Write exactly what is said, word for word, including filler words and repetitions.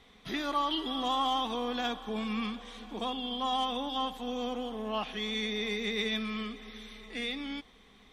غفر الله لكم والله غفور رحيم. إن